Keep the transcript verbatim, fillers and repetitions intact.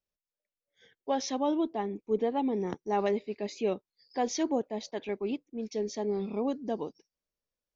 Qualsevol votant podrà demanar la verificació que el seu vot ha estat recollit mitjançant el rebut de vot.